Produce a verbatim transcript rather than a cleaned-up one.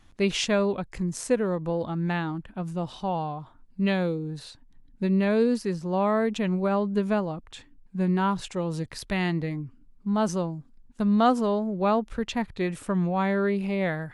They show a considerable amount of the haw. Nose. The nose is large and well developed, the nostrils expanding. Muzzle. The muzzle well protected from wiry hair.